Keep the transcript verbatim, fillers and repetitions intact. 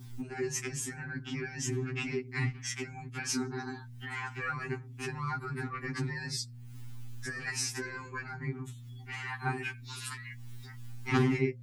Una vez que esté no quiero decirme que es que no pasó nada. Pero bueno, te lo voy a contar para que tú veas. Tú eres un buen amigo. A ver. Eh,